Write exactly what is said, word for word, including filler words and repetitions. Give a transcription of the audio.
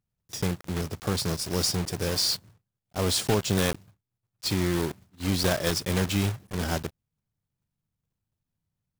think, you know, the person that's listening to this, I was fortunate to use that as energy, and I had to